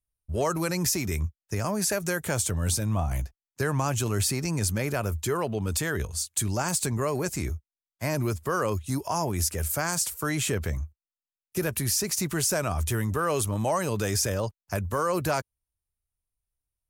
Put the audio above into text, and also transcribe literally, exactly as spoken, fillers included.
Award-winning seating, they always have their customers in mind. Their modular seating is made out of durable materials to last and grow with you. And with Burrow, you always get fast, free shipping. Get up to sixty percent off during Burrow's Memorial Day sale at burrow dot com.